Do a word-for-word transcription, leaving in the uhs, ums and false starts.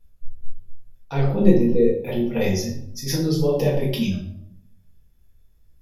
Alcune delle riprese si sono svolte a Pechino.